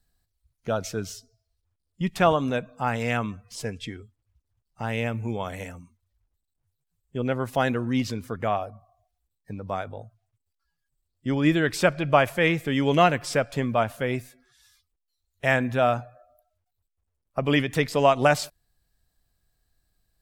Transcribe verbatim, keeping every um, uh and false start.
God says, you tell them that I am sent you. I am who I am. You'll never find a reason for God in the Bible. You will either accept it by faith or you will not accept Him by faith. And uh, I believe it takes a lot less